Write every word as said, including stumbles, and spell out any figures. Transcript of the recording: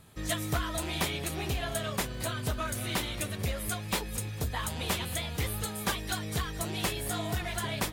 Just follow me, cause we need a little controversy, cause it feels so empty without me. I said this looks like a job for me, so everybody